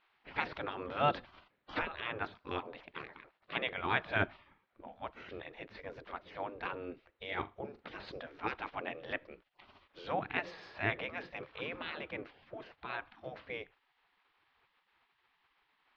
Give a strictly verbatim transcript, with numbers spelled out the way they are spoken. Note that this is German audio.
festgenommen wird, kann einen das ordentlich ärgern. Einige Leute rutschen in hitzigen Situationen dann eher unpassende Wörter von den Lippen. So es äh, ging es dem ehemaligen Fußballprofi